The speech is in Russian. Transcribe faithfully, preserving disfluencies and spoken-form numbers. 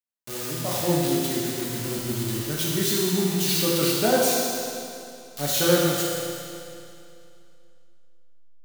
Значит, если вы будете что-то ждать, а человек